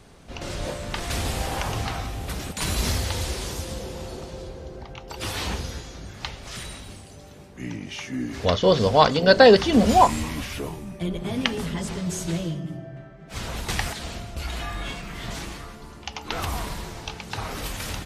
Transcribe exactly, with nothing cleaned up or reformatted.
我说实话，应该带个净化。